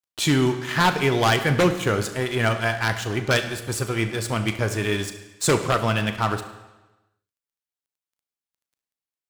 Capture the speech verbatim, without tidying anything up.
to have a life, and both shows, you know, actually, but specifically this one because it is so prevalent in the conversation.